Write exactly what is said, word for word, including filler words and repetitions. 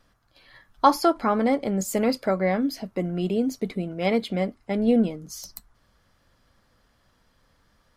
Also prominent in the Center's programs have been meetings between management and unions.